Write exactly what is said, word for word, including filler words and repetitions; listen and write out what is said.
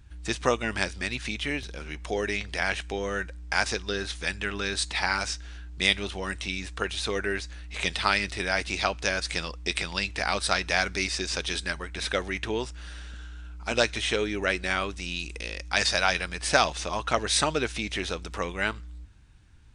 This program has many features as reporting, dashboard, asset list, vendor list, tasks, manuals, warranties, purchase orders. It can tie into the I T help desk. It can link to outside databases such as network discovery tools. I'd like to show you right now the asset item itself. So I'll cover some of the features of the program.